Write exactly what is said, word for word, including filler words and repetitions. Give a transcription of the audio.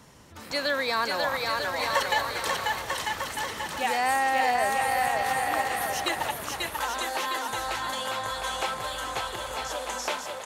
Do the Rihanna. Do the Rihanna. Do the Rihanna. Yes. Yes. Yes. Yes. Yes.